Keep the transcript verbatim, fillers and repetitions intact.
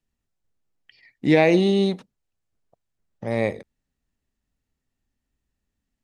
E aí, é,